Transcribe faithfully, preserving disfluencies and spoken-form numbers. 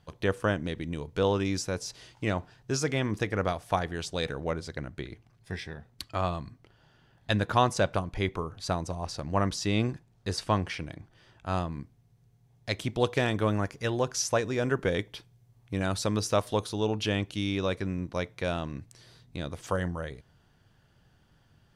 look different, maybe new abilities. That's, you know, this is a game I'm thinking about five years later. What is it going to be? For sure. Um, and the concept on paper sounds awesome. What I'm seeing is functioning. Um, I keep looking and going like, it looks slightly underbaked. You know, some of the stuff looks a little janky, like in like, um, you know, the frame rate.